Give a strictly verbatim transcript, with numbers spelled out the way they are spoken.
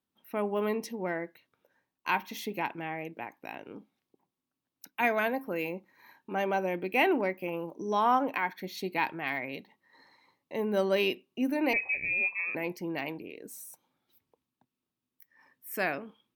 for a woman to work after she got married back then. Ironically, my mother began working long after she got married in the late, either nineteen nineties. So,